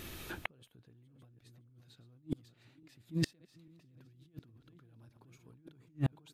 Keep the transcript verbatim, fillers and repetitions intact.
Το Αριστοτελείο Πανεπιστήμιο Θεσσαλονίκης ξεκίνησε τη λειτουργία του το πειραματικό σχολείο το χίλια εννιακόσια